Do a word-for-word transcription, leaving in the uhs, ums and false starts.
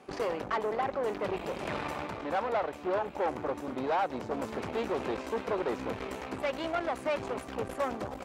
a lo largo del territorio. Miramos la región con profundidad y somos testigos de su progreso. Seguimos los hechos que son